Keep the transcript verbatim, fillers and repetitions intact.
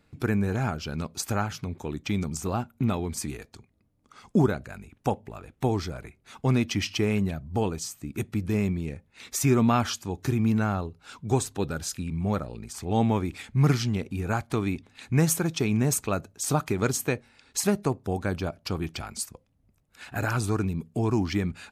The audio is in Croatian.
preneraženo strašnom količinom zla na ovom svijetu. Uragani, poplave, požari, onečišćenja, bolesti, epidemije, siromaštvo, kriminal, gospodarski i moralni slomovi, mržnje i ratovi, nesreće i nesklad svake vrste, sve to pogađa čovječanstvo. Razornim oružjem